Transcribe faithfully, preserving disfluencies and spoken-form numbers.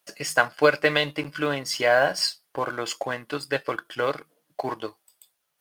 están fuertemente influenciadas por los cuentos de folclore kurdo.